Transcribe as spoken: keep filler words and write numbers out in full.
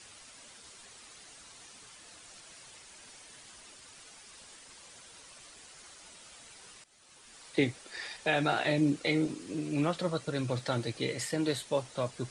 Sì, eh, ma è, è un altro fattore importante che essendo esposto a più